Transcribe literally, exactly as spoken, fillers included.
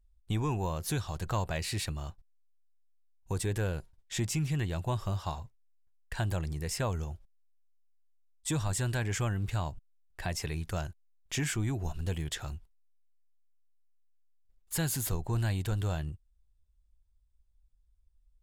你问我最好的告白是什么？我觉得是今天的阳光很好，看到了你的笑容，就好像带着双人票开启了一段只属于我们的旅程。再次走过那一段段